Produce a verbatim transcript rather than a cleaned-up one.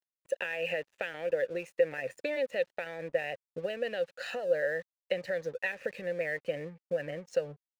I had found, or at least in my experience, had found that women of color, in terms of African American women, so